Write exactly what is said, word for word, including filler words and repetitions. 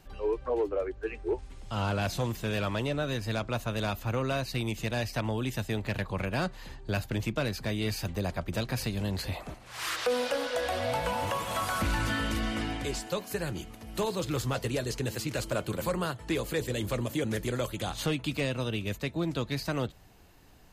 no, no voldrà vindre ningú. A las once de la mañana, desde la Plaza de la Farola, se iniciará esta movilización que recorrerá las principales calles de la capital castellonense. Stock Ceramic. Todos los materiales que necesitas para tu reforma te ofrece la información meteorológica. Soy Quique Rodríguez. Te cuento que esta noche